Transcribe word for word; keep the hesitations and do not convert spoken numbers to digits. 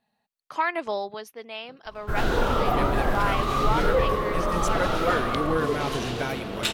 Carnival was the name of a record label by Rock Makers. And spread the word. Your word of mouth is invaluable.